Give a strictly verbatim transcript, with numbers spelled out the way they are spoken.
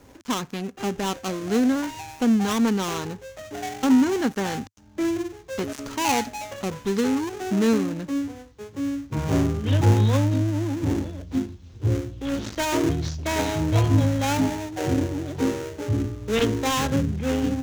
talking about a lunar phenomenon, a moon event. It's called a blue moon. Blue moon, you saw me standing alone without a dream.